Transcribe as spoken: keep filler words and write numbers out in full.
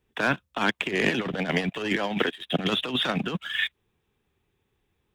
a que el ordenamiento diga, hombre, si usted no lo está usando,